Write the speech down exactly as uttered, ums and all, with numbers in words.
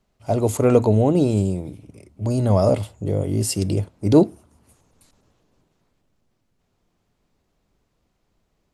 Algo fuera de lo común y muy innovador, yo, yo decidiría. ¿Y tú?